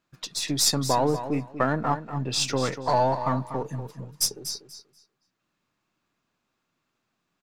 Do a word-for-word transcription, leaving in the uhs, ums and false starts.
to symbolically burn up and destroy all harmful influences.